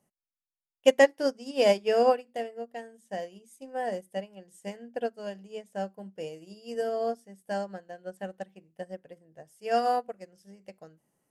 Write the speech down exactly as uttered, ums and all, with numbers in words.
¿Qué tal tu día? Yo ahorita vengo cansadísima de estar en el centro todo el día, he estado con pedidos, he estado mandando a hacer tarjetitas de presentación, porque no sé si te conté.